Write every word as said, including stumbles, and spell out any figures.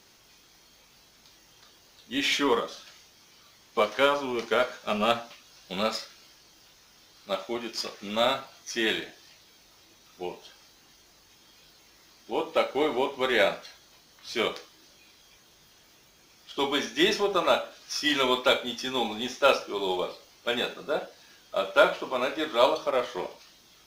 Еще раз показываю, как она у нас находится на теле. Вот. Вот такой вот вариант. Все. Чтобы здесь вот она сильно вот так не тянула, не стаскивала у вас. Понятно, да? А так, чтобы она держала хорошо.